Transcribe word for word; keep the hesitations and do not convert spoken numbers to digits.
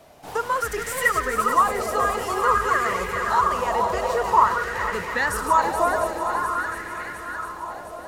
The most exhilarating water slide in the world, only at Adventure Park. The best water park